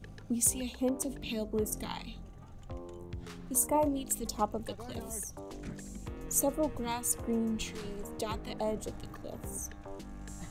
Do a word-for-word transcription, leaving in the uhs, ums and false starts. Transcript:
we see a hint of pale blue sky. The sky meets the top of the cliffs. Several grass-green trees dot the edge of the cliffs.